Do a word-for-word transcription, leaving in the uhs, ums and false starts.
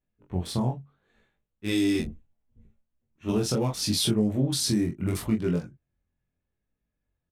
pour cent. Et je voudrais savoir si, selon vous, c'est le fruit de la